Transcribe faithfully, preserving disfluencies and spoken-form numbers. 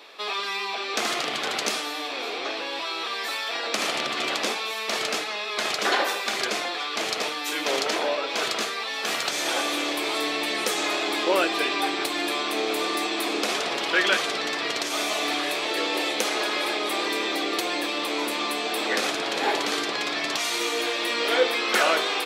Hyggelig. Takk.